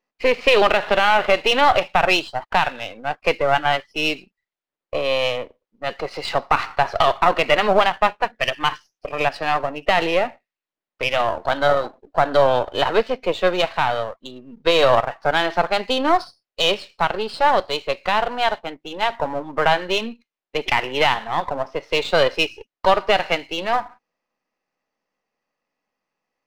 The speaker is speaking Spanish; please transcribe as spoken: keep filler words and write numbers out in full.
Sí, sí, un restaurante argentino es parrilla, es carne, no es que te van a decir, eh, qué sé yo, pastas, o, aunque tenemos buenas pastas, pero es más relacionado con Italia, pero cuando, cuando las veces que yo he viajado y veo restaurantes argentinos, es parrilla o te dice carne argentina como un branding de calidad, ¿no? Como ese sello, decís, corte argentino.